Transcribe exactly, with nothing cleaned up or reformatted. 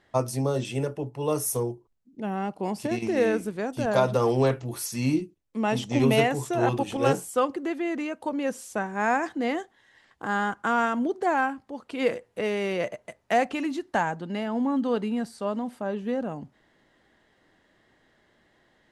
imagina a população, Ah, com certeza, é que, que verdade. cada um é por si e Mas Deus é por começa a todos, né? população que deveria começar, né, a, a mudar, porque é, é aquele ditado, né? Uma andorinha só não faz verão.